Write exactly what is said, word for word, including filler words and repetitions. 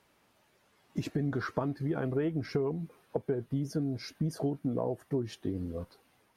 Ich bin gespannt wie ein Regenschirm, ob er diesen Spießrutenlauf durchstehen wird.